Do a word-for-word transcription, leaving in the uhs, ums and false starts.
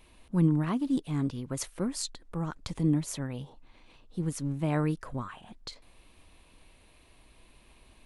When Raggedy Andy was first brought to the nursery, he was very quiet.